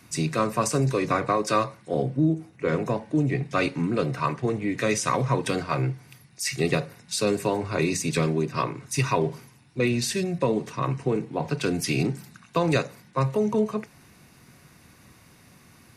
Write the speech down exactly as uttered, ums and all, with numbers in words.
期間發生巨大爆炸，俄烏兩國官員第五輪談判預計稍後進行。前一日，雙方喺視像會談之後，未宣布談判獲得進展。當日，白宮高級